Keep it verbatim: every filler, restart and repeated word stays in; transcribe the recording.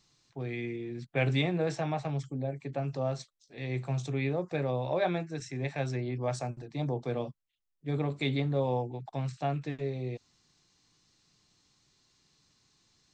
pues perdiendo esa masa muscular que tanto has eh, construido, pero obviamente si dejas de ir bastante tiempo, pero yo creo que yendo constante